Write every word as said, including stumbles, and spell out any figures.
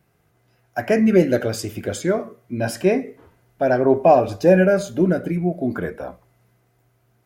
Aquest nivell de classificació nasqué per agrupar els gèneres d'una tribu concreta.